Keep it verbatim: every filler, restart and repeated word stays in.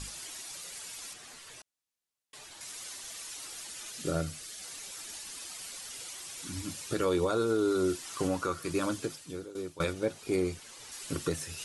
Claro. Ujú. Pero igual, como que objetivamente, yo creo que puedes ver que el P S G